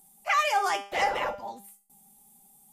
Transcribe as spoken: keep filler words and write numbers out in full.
How do you like them apples?